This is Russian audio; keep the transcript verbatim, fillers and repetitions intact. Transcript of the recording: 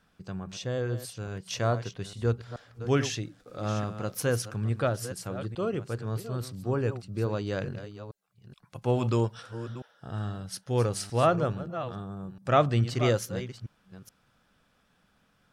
там общаются, чаты, то есть идет больший э, процесс коммуникации с аудиторией, поэтому она становится более к тебе лояльной. По поводу э, спора с Владом, э, правда интересно.